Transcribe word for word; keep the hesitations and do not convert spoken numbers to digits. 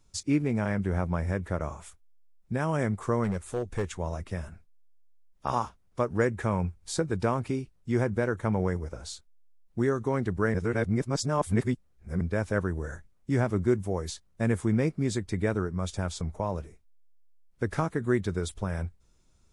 This evening I am to have my head cut off. Now I am crowing at full pitch while I can. Ah, but Red Comb, said the donkey, you had better come away with us. We are going to bring them in death everywhere. You have a good voice, and if we make music together it must have some quality. The cock agreed to this plan.